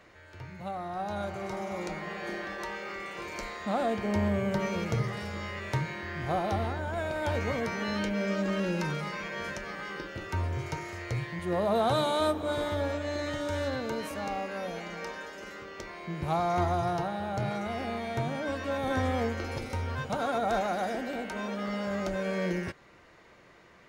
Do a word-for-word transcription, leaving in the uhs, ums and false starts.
भादो भादो भादो जो सावन भादो भादो